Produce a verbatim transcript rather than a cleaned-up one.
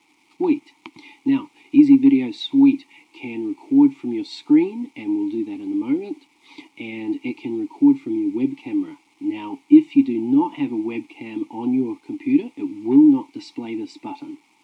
Sweet. Now, EasyVideo Suite can record from your screen, and we'll do that in a moment, and it can record from your web camera. Now, if you do not have a webcam on your computer, it will not display this button.